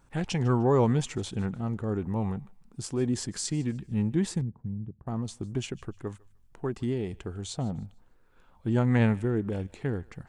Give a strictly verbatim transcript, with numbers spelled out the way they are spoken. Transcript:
Catching her royal mistress in an unguarded moment, this lady succeeded in inducing the queen to promise the bishopric of Poitiers to her son, a young man of very bad character.